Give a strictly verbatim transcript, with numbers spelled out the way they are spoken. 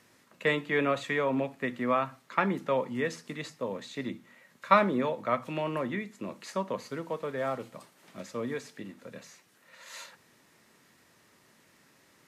研究の主要目的は神とイエス・キリストを知り、神を学問の唯一の基礎とすることであると、そういうスピリットです。